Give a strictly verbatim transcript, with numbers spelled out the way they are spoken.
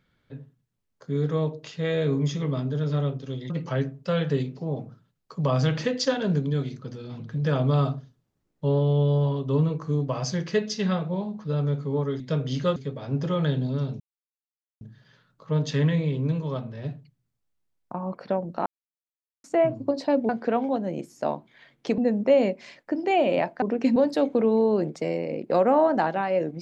그렇게 음식을 만드는 사람들은 일이 발달돼 있고 그 맛을 캐치하는 능력이 있거든. 근데 아마 어 너는 그 맛을 캐치하고 그다음에 그거를 일단 미가 이렇게 만들어내는 그런 재능이 있는 것 같네. 아, 그런가? 글쎄, 음, 그건 잘 모르 그런 거는 있어. 기는데 근데 약간 모르게 기본적으로 이제 여러 나라의 음식